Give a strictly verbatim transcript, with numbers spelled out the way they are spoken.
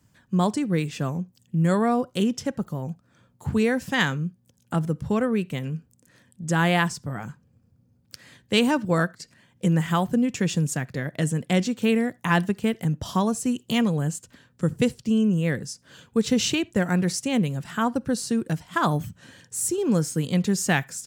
multiracial, neuroatypical, queer femme of the Puerto Rican diaspora. They have worked in the health and nutrition sector as an educator, advocate, and policy analyst for fifteen years, which has shaped their understanding of how the pursuit of health seamlessly intersects